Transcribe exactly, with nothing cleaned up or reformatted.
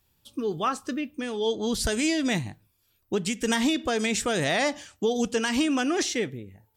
वास्तविक में वो वो शरीर में है, वो जितना ही परमेश्वर है वो उतना ही मनुष्य भी है।